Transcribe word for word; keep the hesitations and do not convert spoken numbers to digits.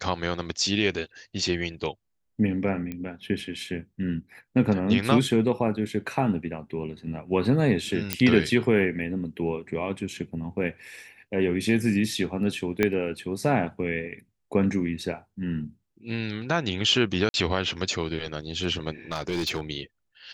抗没有那么激烈的一些运动。明白明白，确实是，嗯，那可能足球的话就是看的比较多了。现在我现在也是踢的机会没那么多，主要就是可能会，呃，有一些自己喜欢的球队的球赛会关注一下。嗯嗯，那您是比较喜欢什么球队呢？您是什么哪队的球迷？